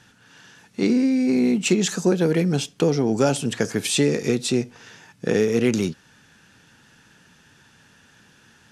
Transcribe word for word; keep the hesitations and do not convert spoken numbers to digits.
И через какое-то время тоже угаснуть, как и все эти э, религии.